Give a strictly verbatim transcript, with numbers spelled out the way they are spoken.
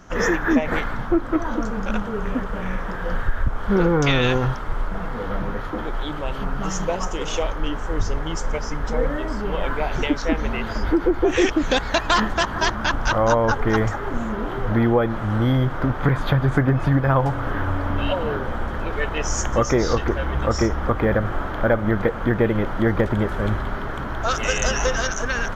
Pusing sakit. Don't care. Look, Iman, this bastard shot me first and he's pressing charges. What a goddamn feminist. Oh, okay. Do you want me to press charges against you now? Oh, look at this. this okay, okay, okay, okay, Adam. Adam, you're get, you're getting it. You're getting it, man. Uh, uh, uh, uh, uh, uh,